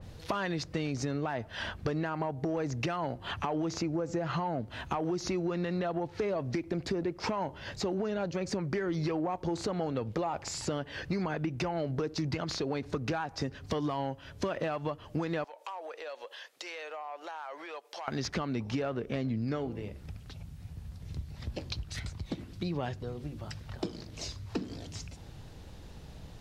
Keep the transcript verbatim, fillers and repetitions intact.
finest things in life, but now my boy's gone. I wish he was at home. I wish he wouldn't have never fell victim to the chrome. So when I drink some beer, yo, I post some on the block, son. You might be gone, but you damn sure ain't forgotten for long, forever, whenever, or wherever. Dead or alive, real partners come together, and you know that. Be wise, though. Be wise.